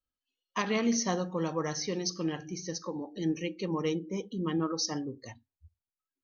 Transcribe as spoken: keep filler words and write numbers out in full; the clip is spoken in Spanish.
Ha realizado colaboraciones con artistas como Enrique Morente y Manolo Sanlúcar.